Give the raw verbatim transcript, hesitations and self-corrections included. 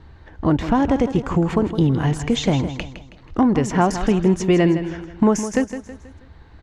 und forderte die Kuh von ihm als Geschenk. Um des Hausfriedens willen musste